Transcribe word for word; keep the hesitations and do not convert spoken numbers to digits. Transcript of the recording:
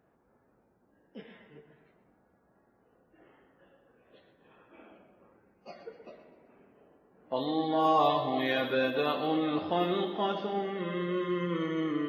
الله يبدأ الخلق ثم